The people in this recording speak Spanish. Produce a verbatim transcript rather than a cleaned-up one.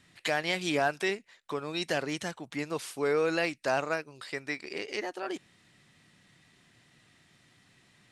Caña gigante con un guitarrista escupiendo fuego en la guitarra con gente que e- era otra